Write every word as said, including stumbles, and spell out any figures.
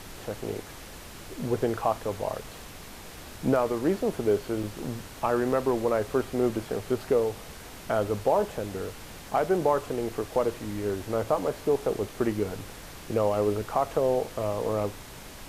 techniques within cocktail bars. Now the reason for this is, I remember when I first moved to San Francisco as a bartender, I've been bartending for quite a few years, and I thought my skill set was pretty good. You know, I was a cocktail, uh, or I